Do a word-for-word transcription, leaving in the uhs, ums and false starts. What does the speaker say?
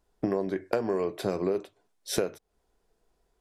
and on the Emerald tablet, set